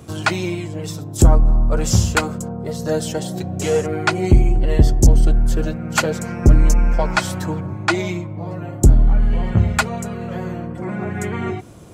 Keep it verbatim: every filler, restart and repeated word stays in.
These needs to talk or to show. It's that stress to get me, and it's closer to the chest when you park it's too deep.